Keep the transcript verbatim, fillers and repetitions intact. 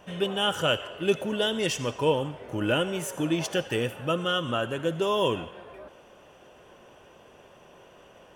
בנחת, לכולם יש מקום, כולם יזכו להשתתף במעמד הגדול.